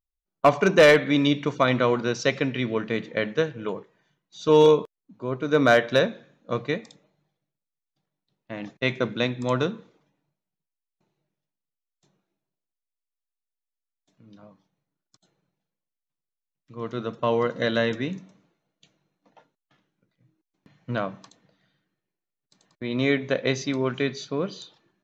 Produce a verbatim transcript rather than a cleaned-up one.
After that, we need to find out the secondary voltage at the load. So go to the MATLAB, okay, and take a blank model. Now go to the power lib. Now we need the A C voltage source.